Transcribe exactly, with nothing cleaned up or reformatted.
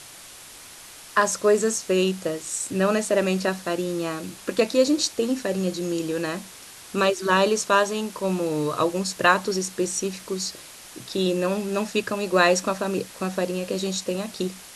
as coisas feitas, não necessariamente a farinha, porque aqui a gente tem farinha de milho, né? Mas lá eles fazem como alguns pratos específicos que não, não ficam iguais com a, fami- com a farinha que a gente tem aqui.